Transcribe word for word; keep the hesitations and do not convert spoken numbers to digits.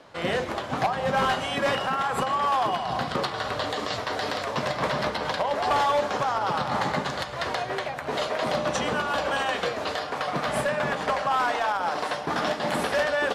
허이라니 가서 오빠 오빠